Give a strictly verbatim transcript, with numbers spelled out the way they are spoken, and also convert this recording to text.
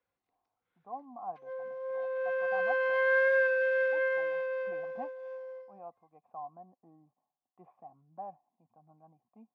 De arbetar med språk fast på ett annat sätt. Och så blev det. Och jag tog examen i december nittonhundranittio.